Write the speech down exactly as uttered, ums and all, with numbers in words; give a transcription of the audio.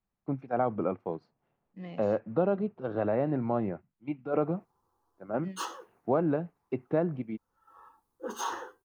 يكون في تلاعب بالالفاظ. ماشي. آه، درجه غليان الميه مية درجه، تمام، مم. ولا التلج بي